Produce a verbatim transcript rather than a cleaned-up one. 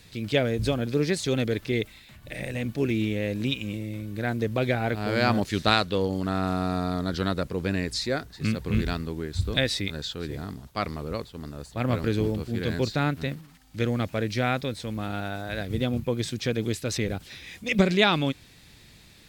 in chiave zona retrocessione perché eh, l'Empoli è lì in grande bagarre. Avevamo con... fiutato una, una giornata pro Venezia, si sta mm-hmm. profilando questo. Eh sì, adesso vediamo. Sì. Parma però insomma è Parma ha preso un punto, un punto importante. Mm. Verona ha pareggiato, insomma, dai, vediamo un po' che succede questa sera. Ne parliamo.